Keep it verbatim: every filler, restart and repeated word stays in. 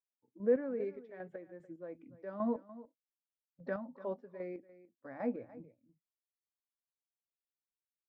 Literally, you could translate this as like, don't don't cultivate bragging.